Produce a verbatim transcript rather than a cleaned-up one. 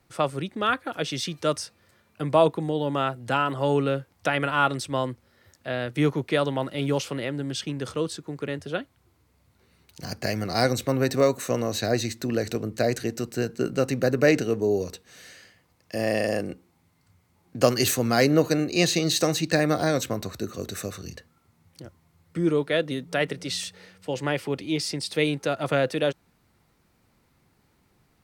favoriet maken. Als je ziet dat een Bauke Mollema, Daan Holen, Tijmen Arendsman, uh, Wilco Kelderman en Jos van Emden misschien de grootste concurrenten zijn? Nou, Tijmen Arendsman weten we ook van als hij zich toelegt op een tijdrit dat, dat, dat hij bij de betere behoort. En dan is voor mij nog in eerste instantie Tijmen Arendsman toch de grote favoriet. Ja, puur ook, hè. Die tijdrit is volgens mij voor het eerst sinds tweeëntachtig, of, uh, tweeduizend